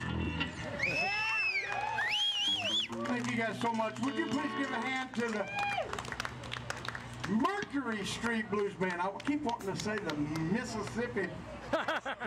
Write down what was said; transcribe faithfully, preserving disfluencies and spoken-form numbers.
Thank you guys so much. Would you please give a hand to the Mercury Street Blues Band? I keep wanting to say the Mississippi